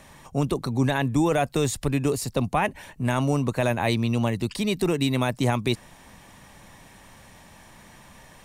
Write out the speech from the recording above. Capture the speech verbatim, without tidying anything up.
untuk kegunaan dua ratus penduduk setempat, namun bekalan air minuman itu kini turut dinikmati hampir